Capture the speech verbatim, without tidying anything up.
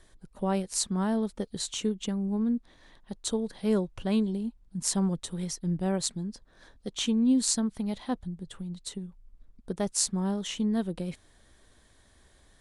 The quiet smile of that astute young woman had told Hale plainly, and somewhat to his embarrassment, that she knew something had happened between the two. But that smile she never gave.